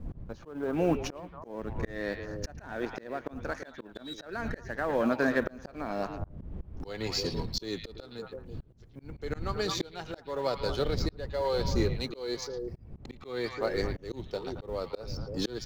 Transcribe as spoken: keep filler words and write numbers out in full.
resuelve mucho porque ya está, viste, va con traje azul, camisa blanca y se acabó, no tenés que pensar nada. Buenísimo, sí, totalmente. Pero no mencionás la corbata, yo recién te acabo de decir, Nico es, Nico es, es le gustan las corbatas, y yo